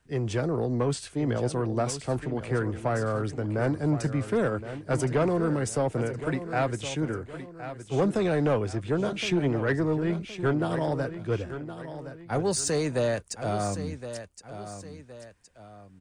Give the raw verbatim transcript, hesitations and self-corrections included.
In general, most females are less comfortable carrying firearms than men, and to be fair, as a gun owner myself and a pretty avid shooter, one thing I know is if you're not shooting regularly, you're not all that good at it. I will say that, um,